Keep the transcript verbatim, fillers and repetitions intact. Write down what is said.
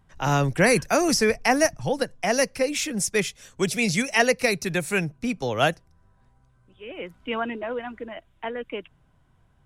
Um, great. Oh, so alle- hold it, allocation special, which means you allocate to different people, right? Yes. Do you want to know when I'm going to allocate